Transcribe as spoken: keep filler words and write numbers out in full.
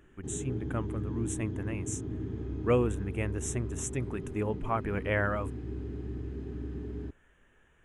which seemed to come from the Rue Saint-Denis, rose and began to sing distinctly to the old popular air of